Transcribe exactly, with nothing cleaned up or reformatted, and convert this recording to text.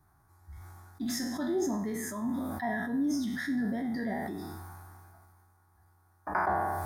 Ils se produisent en décembre à la remise du prix Nobel de la paix.